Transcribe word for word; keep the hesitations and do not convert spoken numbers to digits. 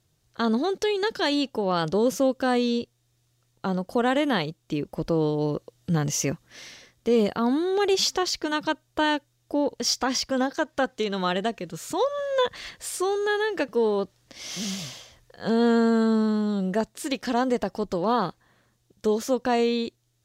あの本当に仲いい子は同窓会あの来られないっていうことなんですよ。で、あんまり親しくなかった子、親しくなかったっていうのもあれだけど、そんなそんななんかこううーんがっつり絡んでたことは同窓会